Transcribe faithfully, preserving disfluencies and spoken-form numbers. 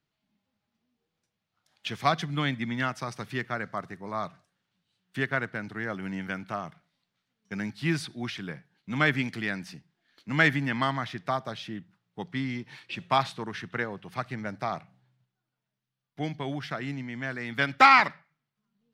Ce facem noi în dimineața asta, fiecare particular, fiecare pentru el, e un inventar. Când închizi ușile, nu mai vin clienții, nu mai vine mama și tata și copiii și pastorul și preotul, fac inventar. Pun pe ușa inimii mele, inventar!